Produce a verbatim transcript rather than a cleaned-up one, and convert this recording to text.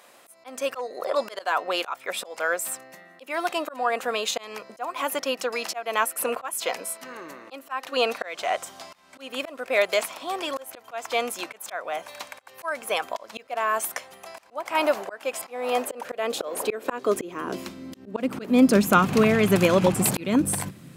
and take a little bit of that weight off your shoulders. If you're looking for more information, don't hesitate to reach out and ask some questions. Hmm. In fact, we encourage it. We've even prepared this handy list of questions you could start with. For example, you could ask, what kind of work experience and credentials do your faculty have? What equipment or software is available to students?